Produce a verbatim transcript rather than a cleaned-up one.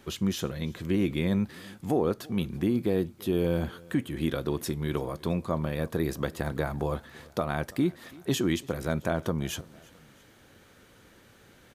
Most műsoraink végén volt mindig egy Kütyűhíradó című rovatunk, amelyet Rézbetyár Gábor talált ki, és ő is prezentált a műsor.